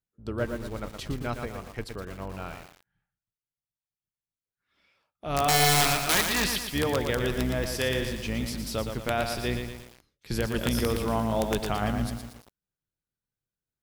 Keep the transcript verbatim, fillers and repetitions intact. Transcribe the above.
the Red Wings went up two nothing on Pittsburgh in oh nine? Uh, I just feel like everything I say is a jinx in some capacity, because everything goes wrong all the time.